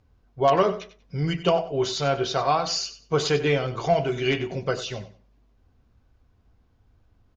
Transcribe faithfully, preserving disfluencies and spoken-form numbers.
Warlock, mutant au sein de sa race, possédait un grand degré de compassion.